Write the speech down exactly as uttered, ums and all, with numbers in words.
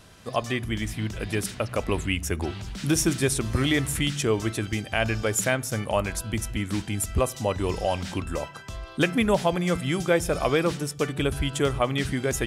The update we received just a couple of weeks ago. This is just a brilliant feature which has been added by Samsung on its Bixby Routines Plus module on Good Lock. Let me know how many of you guys are aware of this particular feature, how many of you guys are